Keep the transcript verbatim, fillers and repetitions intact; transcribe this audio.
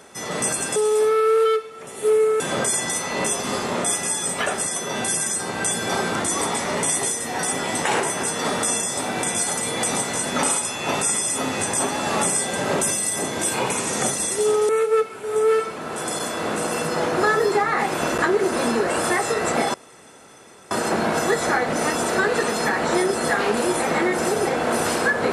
Garden has tons of attractions, dining, and entertainment.